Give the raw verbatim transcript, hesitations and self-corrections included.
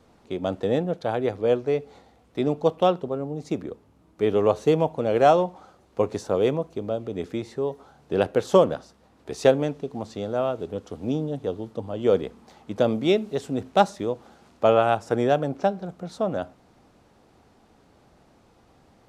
que mantener nuestras áreas verdes tiene un costo alto para el municipio, pero lo hacemos con agrado porque sabemos que va en beneficio de las personas, especialmente, como señalaba, de nuestros niños y adultos mayores. Y también es un espacio para la sanidad mental de las personas.